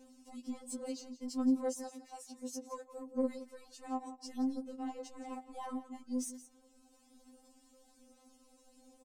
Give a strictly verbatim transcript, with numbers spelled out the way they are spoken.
Free cancellation to twenty-four seven customer support for worry-free travel. Download the Viator app now and use it.